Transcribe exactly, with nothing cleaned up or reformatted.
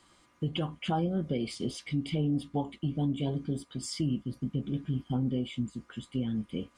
The doctrinal basis contains what evangelicals perceive as the biblical foundations of Christianity.